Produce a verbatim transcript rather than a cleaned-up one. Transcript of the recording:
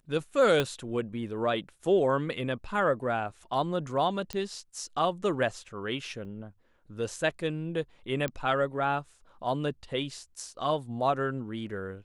The first would be the right form in a paragraph on the dramatists of the Restoration, the second in a paragraph on the tastes of modern readers.